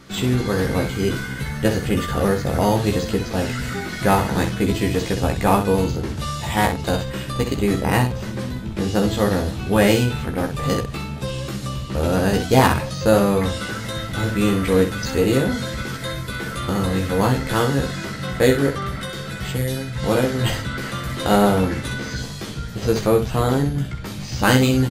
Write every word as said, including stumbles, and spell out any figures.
Pikachu, where like he doesn't change colors at all. He just gets like go like Pikachu just gets like goggles and hat and stuff. They could do that in some sort of way for Dark Pit. But yeah, so I hope you enjoyed this video. Uh, leave a like, comment, favorite, share, whatever. um, this is Photime signing